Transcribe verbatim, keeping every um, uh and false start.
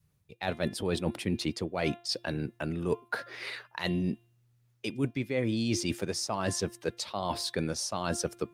Advent's always an opportunity to wait and, and look. And it would be very easy for the size of the task and the size of the